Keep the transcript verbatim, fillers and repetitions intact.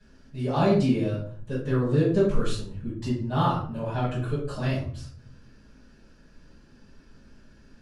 The idea that there lived a person who did not know how to cook clams.